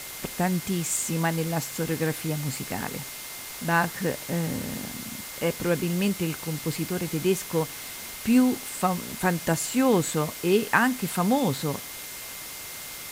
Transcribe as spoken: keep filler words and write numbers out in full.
importantissima nella storiografia musicale. Bach eh, è probabilmente il compositore tedesco più fa- fantasioso e anche famoso